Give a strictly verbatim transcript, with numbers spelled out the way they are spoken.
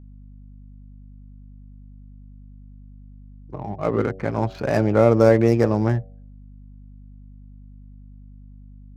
No, ah, pero es que no sé, a mí la verdad que, que no me,